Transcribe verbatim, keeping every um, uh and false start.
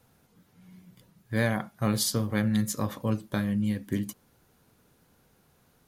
There are also remnants of old pioneer buildings.